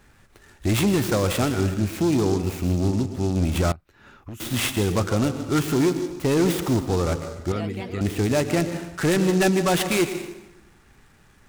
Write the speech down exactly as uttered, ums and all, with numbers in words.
Rejimle savaşan Özgür Suriye ordusunun vurulup vurulmayacağı, Rus Dışişleri Bakanı ÖSO'yu terörist grup olarak görmediklerini söylerken Kremlin'den bir başka yet